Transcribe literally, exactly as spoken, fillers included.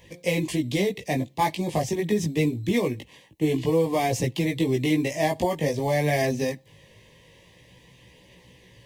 entry gate and parking facilities being built to improve uh, security within the airport, as well as uh,